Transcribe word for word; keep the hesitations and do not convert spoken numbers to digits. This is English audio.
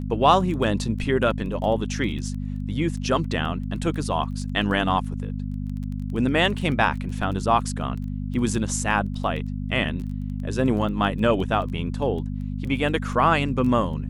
But while he went and peered up into all the trees, the youth jumped down and took his ox and ran off with it. When the man came back and found his ox gone, he was in a sad plight, and, as anyone might know without being told, he began to cry and bemoan